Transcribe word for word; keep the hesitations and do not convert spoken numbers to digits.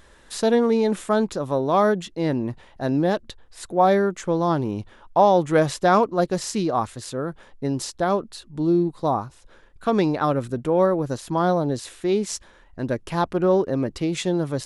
suddenly in front of a large inn, and met Squire Trelawney, all dressed out like a sea officer, in stout blue cloth, coming out of the door with a smile on his face and a capital imitation of a